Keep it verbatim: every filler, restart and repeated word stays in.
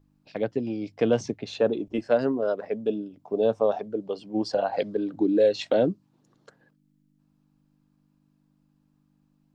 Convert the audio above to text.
الحاجات الكلاسيك الشرقي دي فاهم. انا بحب الكنافه، بحب البسبوسه، بحب الجلاش فاهم.